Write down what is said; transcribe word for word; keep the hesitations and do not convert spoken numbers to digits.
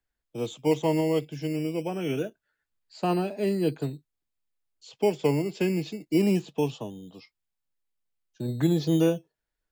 Ya da spor salonu olarak düşündüğümüzde bana göre sana en yakın spor salonu senin için en iyi spor salonudur. Çünkü gün içinde